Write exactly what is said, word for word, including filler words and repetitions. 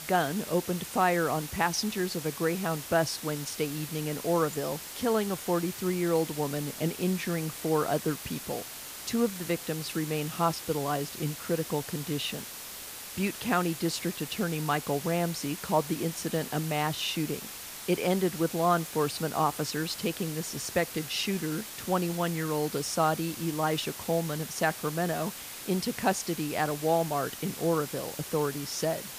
gun opened fire on passengers of a Greyhound bus Wednesday evening in Oroville, killing a forty-three-year-old woman and injuring four other people. Two of the victims remain hospitalized in critical condition. Butte County District Attorney Michael Ramsey called the incident a mass shooting. It ended with law enforcement officers taking the suspected shooter, twenty-one-year-old Asadi Elijah Coleman of Sacramento, into custody at a Walmart in Oroville, authorities said.